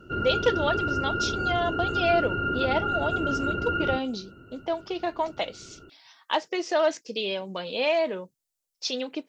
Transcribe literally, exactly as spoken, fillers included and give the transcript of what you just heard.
dentro do ônibus não tinha banheiro. E era um ônibus muito grande. Então, o que que acontece? As pessoas que queriam banheiro tinham que